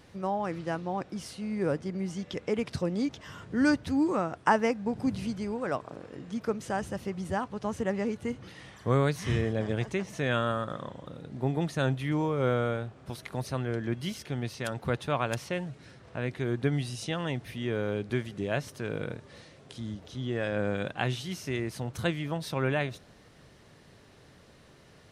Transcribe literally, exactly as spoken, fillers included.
Évidemment issus des musiques électroniques, le tout avec beaucoup de vidéos. Alors dit comme ça, ça fait bizarre, pourtant c'est la vérité. Oui, oui, c'est la vérité. C'est un Gong Gong, c'est un duo euh, pour ce qui concerne le, le disque, mais c'est un quatuor à la scène avec euh, deux musiciens et puis euh, deux vidéastes euh, qui, qui euh, agissent et sont très vivants sur le live.